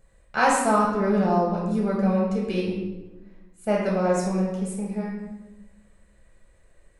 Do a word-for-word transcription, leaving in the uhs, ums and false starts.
I saw through it all what you were going to be, said the wise woman, kissing her.